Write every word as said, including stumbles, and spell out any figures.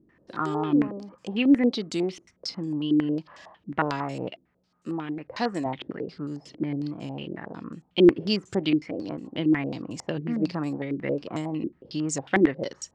Um, Oh. he was introduced to me by my cousin actually, who's in a um, and he's producing in in Miami, so he's Mm. becoming very big, and he's a friend of his.